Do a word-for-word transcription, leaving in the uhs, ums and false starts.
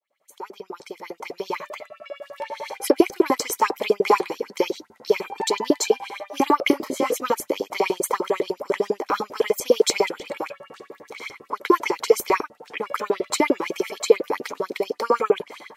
Mladým motivantem je jadro. Subjektom acesta prinderea iudei, iar ucenicii erau entuziasmați de ideea instaurării în curând a împărăției cerurilor. Cu toate acestea, lucrul cel mai dificil pentru Mântuitorul